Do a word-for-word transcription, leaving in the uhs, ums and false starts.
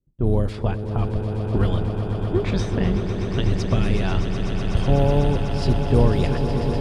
door flat top grilling. Interesting. It's by uh, Paul Sidoriak.